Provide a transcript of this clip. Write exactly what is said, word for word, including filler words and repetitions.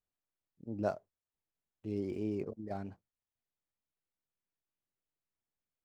لا. ايه ايه قول لي عنها.